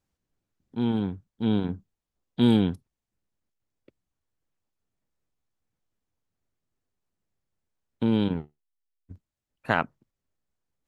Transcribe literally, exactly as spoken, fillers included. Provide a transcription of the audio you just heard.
อืมอืมอืมอืมครับ